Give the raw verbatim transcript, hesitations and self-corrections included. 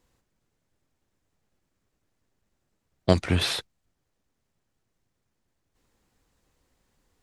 en plus.